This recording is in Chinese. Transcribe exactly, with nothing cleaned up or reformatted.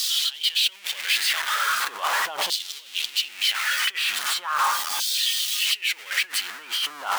谈一些生活的事情，对吧？让自己能够宁静一下，这是家，这是我自己内心的